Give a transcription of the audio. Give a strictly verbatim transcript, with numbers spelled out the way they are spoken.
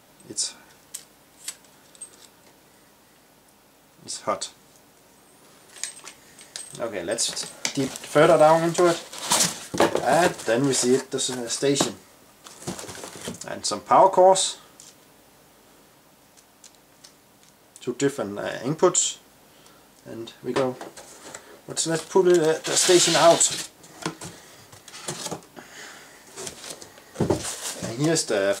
it's it's hot. Okay, let's dip further down into it, and then we see it, the station, and some power cores, two different uh, inputs, and we go. Let's let's pull it, uh, the station out. And here's the